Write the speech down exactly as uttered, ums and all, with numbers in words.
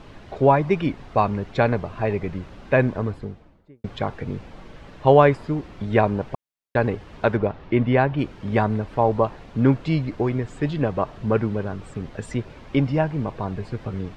ꯈ꯭ꯋꯥꯏꯗꯒꯤ ꯄꯥꯝꯅ ꯆꯥꯅꯕ ꯍꯥꯏꯔꯒꯗꯤ ꯇꯟ ꯑꯃꯁꯨꯡ ꯆꯦꯡ ꯆꯥꯛꯀꯅꯤ꯫ ꯍꯋꯥꯏꯁꯨ ꯌꯥꯝꯅ ꯄꯥꯝꯅ ꯆꯥꯅꯩ, ꯑꯗꯨꯒ ꯏꯟꯗꯤꯌꯥꯒꯤ ꯌꯥꯝꯅ ꯐꯥꯎꯕ ꯅꯨꯡꯇꯤꯒꯤ ꯑꯣꯏꯅ ꯁꯤꯖꯤꯟꯅꯕ ꯃꯔꯨ ꯃꯔꯥꯡꯁꯤꯡ ꯑꯁꯤ ꯏꯟꯗꯤꯌꯥꯒꯤ ꯃꯄꯥꯟꯗꯁꯨ ꯐꯪꯏ꯫